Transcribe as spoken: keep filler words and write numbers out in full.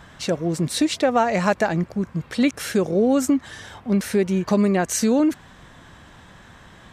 Rosenzüchter war. Er hatte einen guten Blick für Rosen und für die Kombination.